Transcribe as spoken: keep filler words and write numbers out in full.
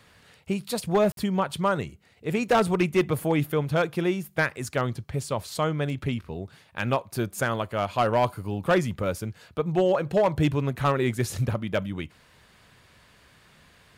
He's just worth too much money. If he does what he did before he filmed Hercules, that is going to piss off so many people, and not to sound like a hierarchical crazy person, but more important people than currently exist in W W E.